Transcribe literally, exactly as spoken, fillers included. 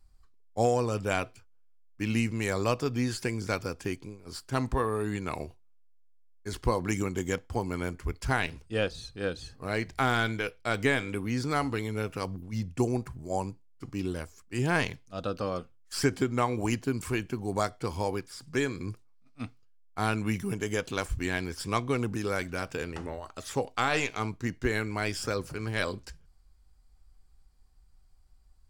all of that. Believe me, a lot of these things that are taken as temporary now is probably going to get permanent with time. Yes, yes. Right? And again, the reason I'm bringing it up, we don't want to be left behind. Not at all. Sitting down waiting for it to go back to how it's been, mm. and we're going to get left behind. It's not going to be like that anymore. So I am preparing myself in health